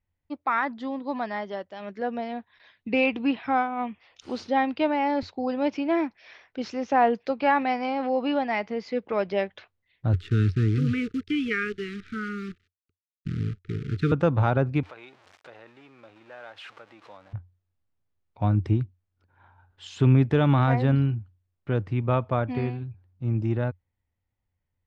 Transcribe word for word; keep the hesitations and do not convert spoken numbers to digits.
ये पाँच जून को मनाया जाता है, मतलब मैं डेट भी, हाँ। उस टाइम के मैं स्कूल में थी ना, पिछले साल, तो क्या मैंने वो भी बनाया था इस पे प्रोजेक्ट। अच्छा ऐसा है तो क्या? मेरे को क्या याद है, हाँ। ओके, अच्छा बता, भारत की पही, पहली महिला राष्ट्रपति कौन है? कौन थी? सुमित्रा यार, महाजन, प्रतिभा पाटिल, हम्म इंदिरा